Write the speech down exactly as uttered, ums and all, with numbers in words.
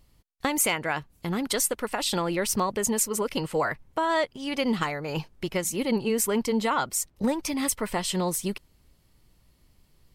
I'm Sandra, and I'm just the professional your small business was looking for. But you didn't hire me because you didn't use LinkedIn Jobs. LinkedIn has professionals you